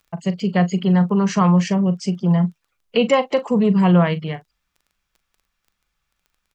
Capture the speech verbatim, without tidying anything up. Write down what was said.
আচ্ছা ঠিক আছে কিনা, কোনো সমস্যা হচ্ছে কিনা। এটা একটা খুবই ভালো আইডিয়া।